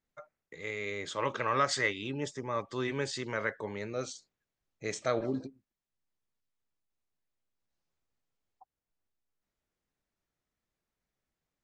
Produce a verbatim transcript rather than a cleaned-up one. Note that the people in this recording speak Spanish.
eh, solo que no la seguí, mi estimado. Tú dime si me recomiendas esta última.